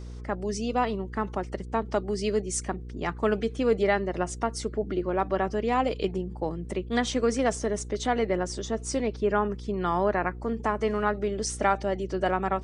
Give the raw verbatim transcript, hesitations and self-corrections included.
abusiva in un campo altrettanto abusivo di Scampia, con l'obiettivo di renderla spazio pubblico laboratoriale ed incontri. Nasce così la storia speciale dell'associazione Chi Rom Chi No, ora raccontata in un albo illustrato edito dalla Marotta